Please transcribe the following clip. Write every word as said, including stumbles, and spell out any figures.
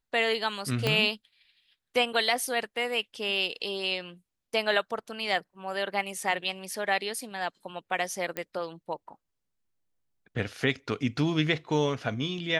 pero digamos Ujú. que tengo la suerte de que em, tengo la oportunidad como de organizar bien mis horarios y me da como para hacer de todo un poco. Perfecto. ¿Y tú vives con familia?